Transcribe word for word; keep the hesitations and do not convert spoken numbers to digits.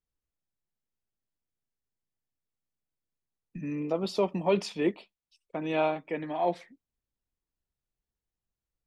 Hm, da bist du auf dem Holzweg. Ich kann ja gerne mal auf